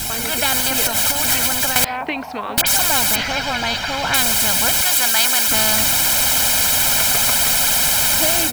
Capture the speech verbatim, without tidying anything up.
Well, darling, जोंखौ दिहुनग्राया Thanks, Mom. बे समाव दैथायहरनायखौ आं जोबोद गोजोननाय मोनदों।